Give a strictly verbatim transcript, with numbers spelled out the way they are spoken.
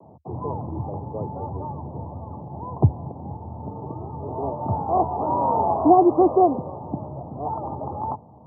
Ready, Kristen.